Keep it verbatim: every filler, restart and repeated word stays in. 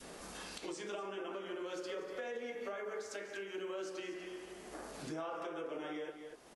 उसी तरह हमने नमल यूनिवर्सिटी, पहली प्राइवेट सेक्टर यूनिवर्सिटी देहात के अंदर बनाई है।